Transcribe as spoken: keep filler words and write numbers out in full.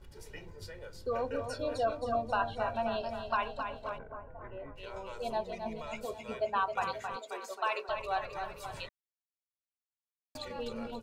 তো হচ্ছে যখন বাসা মানে বাড়ি বাড়ি কেনাকাটা করতে না পারে বাড়ি